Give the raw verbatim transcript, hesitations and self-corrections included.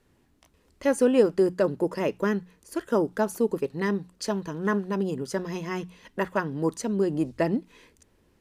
Theo số liệu từ Tổng cục Hải quan, xuất khẩu cao su của Việt Nam trong tháng năm năm hai nghìn không trăm hai mươi hai đạt khoảng một trăm mười nghìn tấn,